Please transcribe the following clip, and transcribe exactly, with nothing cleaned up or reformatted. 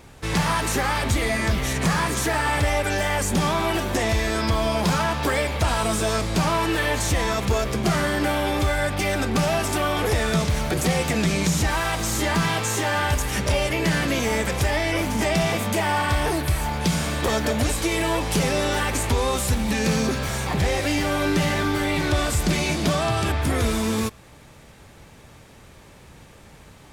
I tried gin, I've tried every last one of them. All heartbreak bottles up on that shelf, but the burn don't work and the buzz don't help. Been taking these shots, shots, shots, eighty, ninety, everything they've got, but the whiskey don't kill like it's supposed to do. Baby, your memory must be bulletproof.